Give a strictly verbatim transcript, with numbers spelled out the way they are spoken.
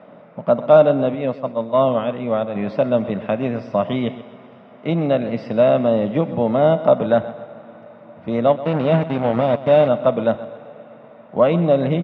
وقد قال النبي صلى الله عليه وعلى وسلم في الحديث الصحيح: إن الإسلام يجب ما قبله، في لفظ يهدم ما كان قبله، وإن الهجرة